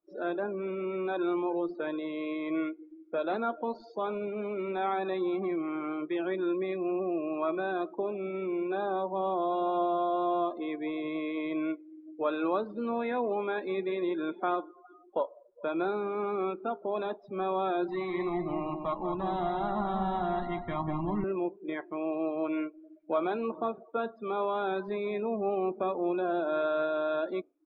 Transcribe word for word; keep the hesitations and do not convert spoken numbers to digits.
لَنَسْأَلَنَّ الْمُرْسَلِينَ فَلَنَقُصَّنَّ عَلَيْهِمْ بِعِلْمٍ وَمَا كُنَّا غَائِبِينَ وَالْوَزْنُ يَوْمَئِذٍ الْحَقُّ فَمَنْ ثَقُلَتْ مَوَازِينُهُ فَأُولَئِكَ هُمُ الْمُفْلِحُونَ وَمَنْ خَفَّتْ مَوَازِينُهُ فَأُولَئِكَ